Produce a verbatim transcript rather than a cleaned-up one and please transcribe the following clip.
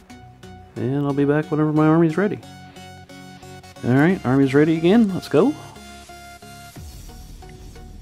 And I'll be back whenever my army's ready. Alright, army's ready again. Let's go.